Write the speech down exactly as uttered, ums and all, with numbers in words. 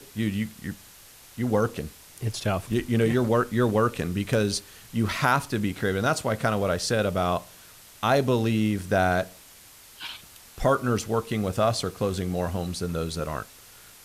you you you you working. It's tough. You, you know, yeah. you're work you're working because you have to be creative, and that's why kind of what I said about I believe that partners working with us are closing more homes than those that aren't.